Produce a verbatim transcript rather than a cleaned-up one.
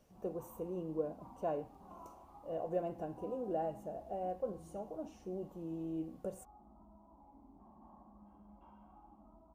tutte queste lingue, ok? Eh, ovviamente anche l'inglese. E quando ci siamo conosciuti per